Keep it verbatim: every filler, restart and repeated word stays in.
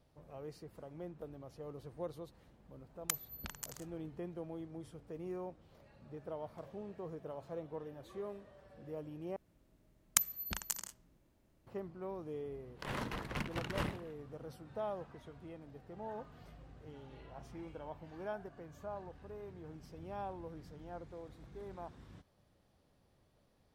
A veces fragmentan demasiado los esfuerzos. Bueno, estamos haciendo un intento muy, muy sostenido de trabajar juntos, de trabajar en coordinación, de alinear. Ejemplo de, de la clase de, de resultados que se obtienen de este modo. Eh, ha sido un trabajo muy grande, pensar los premios, diseñarlos, diseñar todo el sistema.